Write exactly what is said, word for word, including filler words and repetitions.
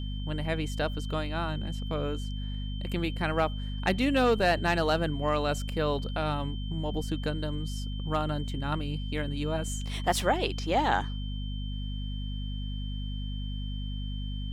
when the heavy stuff is going on, I suppose. It can be kind of rough. I do know that nine eleven more or less killed um, Mobile Suit Gundam's run on Toonami here in the U S. That's right, yeah.